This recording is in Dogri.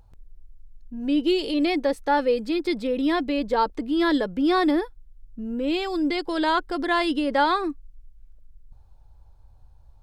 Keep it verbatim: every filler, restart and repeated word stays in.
मिगी इ'नें दस्तावेजें च जेह्ड़ियां बेजाबतगियां लब्भियां न, में उं'दे कोला घबराई गेदा आं।